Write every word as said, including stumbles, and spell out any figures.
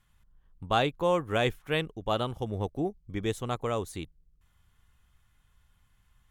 বাইকৰ ড্ৰাইভট্ৰেন উপাদানসমূহকো বিবেচনা কৰা উচিত।